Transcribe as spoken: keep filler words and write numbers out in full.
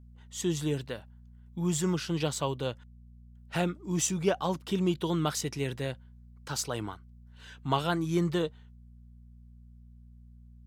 сөзлерді, өзім үшін жасауды һәм өсуге алып келмейтұғын мақсетлерді таслайман. Маған енді